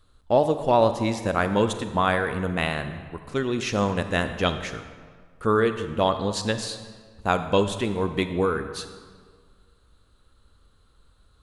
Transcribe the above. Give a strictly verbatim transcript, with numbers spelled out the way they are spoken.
All the qualities that I most admire in a man were clearly shown at that juncture. Courage and dauntlessness, without boasting or big words.